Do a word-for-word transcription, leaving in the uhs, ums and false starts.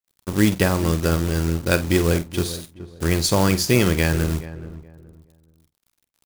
re-download them, and that'd be like just reinstalling Steam again. And